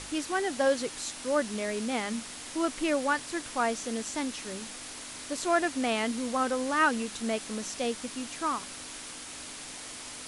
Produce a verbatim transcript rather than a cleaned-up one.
He's one of those extraordinary men who appear once or twice in a century, the sort of man who won't allow you to make a mistake if you try.